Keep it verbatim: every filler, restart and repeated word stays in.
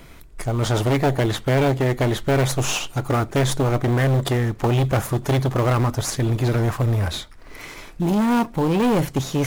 Καλώς σας βρήκα, καλησπέρα και καλησπέρα στους ακροατές του αγαπημένου και πολύπαθου τρίτου προγράμματος της ελληνικής ραδιοφωνίας. Μια πολύ ευτυχής